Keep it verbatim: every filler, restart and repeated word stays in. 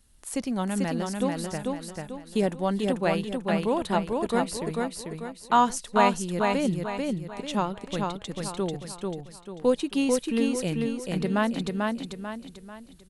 Sitting on Amella's doorstep, doorstep. He had wandered he had away, wandered away and brought up the grocery. The grocery. Asked where Asked he had where been. He had been. The child the pointed child to the store. store. Portuguese, Portuguese flew in and demanded, and demanded, and demanded, and demanded.